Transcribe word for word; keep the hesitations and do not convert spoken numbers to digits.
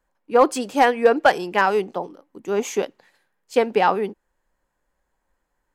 有几天原本应该要运动的，我就会选先不要运动。